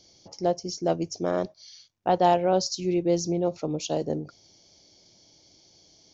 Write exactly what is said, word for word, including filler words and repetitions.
لاتیسلا ویتمن و در راست یوری بزمینوف را مشاهده می‌کنیم.